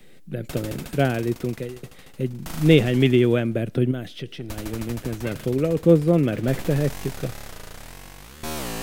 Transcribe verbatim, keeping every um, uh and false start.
nem tudom én, ráállítunk egy, egy néhány millió embert, hogy más se csináljon, mint ezzel foglalkozzon, mert megtehetjük a